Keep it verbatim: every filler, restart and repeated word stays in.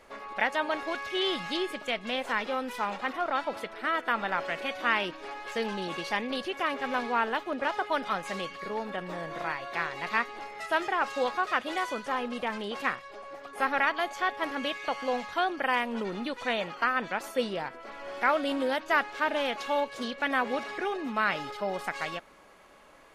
ประจำวันพุธที่ยี่สิบเจ็ดเมษายนสองพันห้าร้อยหกสิบห้าตามเวลาประเทศไทยซึ่งมีดิฉันนีธิการกำลังวันและคุณรัตพลอ่อนสนิทร่วมดำเนินรายการนะคะสำหรับหัวข้อข่าวที่น่าสนใจมีดังนี้ค่ะสหรัฐและชาติพันธมิตรตกลงเพิ่มแรงหนุนยูเครนต้านรัสเซียเกาหลีเหนือจัดพาเหรดโชว์ขีปนาวุธรุ่นใหม่โชว์ศักยภาพ